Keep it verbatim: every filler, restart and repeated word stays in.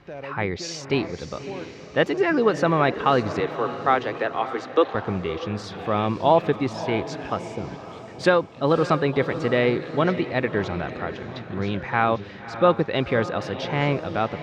entire state with a book. That's exactly what some of my colleagues did for a project that offers book recommendations from all fifty states plus some. So, a little something different today. One of the editors on that project, Maureen Powell, spoke with N P R's Elsa Chang about the